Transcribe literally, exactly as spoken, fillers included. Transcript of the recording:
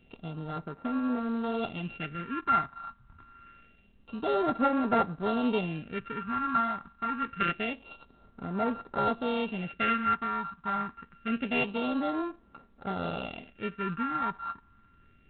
And we also turn manual and several ebooks. Today we're talking about branding, which is one of my favorite topics. Uh, most authors and aspiring authors don't think about branding. Uh, if they do, it's